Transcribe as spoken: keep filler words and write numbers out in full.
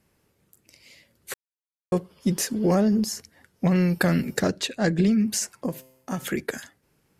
From its walls one can catch a glimpse of Africa.